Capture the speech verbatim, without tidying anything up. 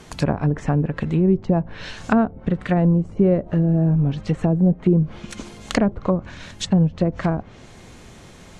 doktora Aleksandra Kadijevića, a pred kraj emisije e, možete saznati kratko šta nas čeka